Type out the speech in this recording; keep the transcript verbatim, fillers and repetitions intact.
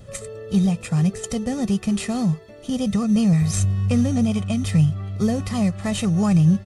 electronic stability control, heated door mirrors, illuminated entry, low tire pressure warning,